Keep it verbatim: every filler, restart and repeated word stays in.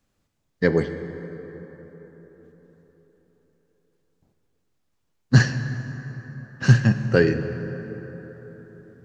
Ya voy. Está bien.